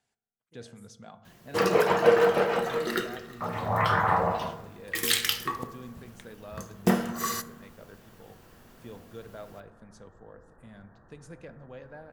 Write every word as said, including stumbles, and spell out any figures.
just yes. from the smell. And I think that is people doing things they love and doing things that make other people feel good about life and so forth. And things that get in the way of that